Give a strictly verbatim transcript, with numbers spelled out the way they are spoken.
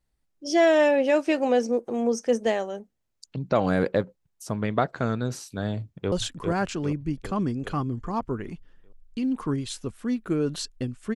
Já, eu já ouvi algumas mu- músicas dela. Então, é, é- são bem bacanas, né? Eu, eu, eu, Gradually becoming common property, increase the free goods and free